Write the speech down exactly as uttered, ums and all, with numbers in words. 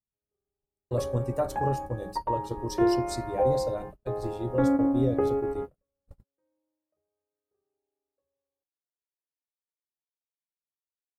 Les quantitats corresponents a l'execució subsidiària seran exigibles per via executiva.